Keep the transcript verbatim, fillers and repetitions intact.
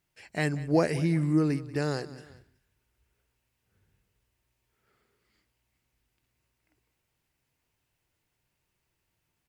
and what he really done.